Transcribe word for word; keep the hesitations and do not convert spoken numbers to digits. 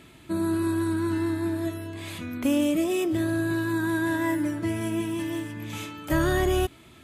तेरे